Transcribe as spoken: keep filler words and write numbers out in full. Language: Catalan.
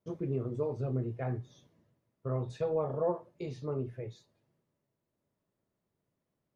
Les opinions dels americans, però el seu error és manifest.